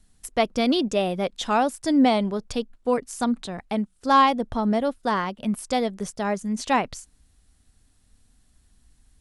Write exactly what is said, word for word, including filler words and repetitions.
Expect any day that Charleston men will take Fort Sumter and fly the Palmetto flag instead of the Stars and Stripes.